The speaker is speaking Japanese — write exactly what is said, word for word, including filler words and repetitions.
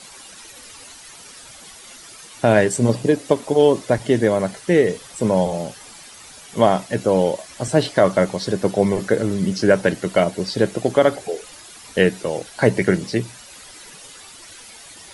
はい、その知床だけではなくて、その、まあ、えっと、旭川からこう知床を向かう道だったりとか、あと知床からこう、えっと、帰ってくる道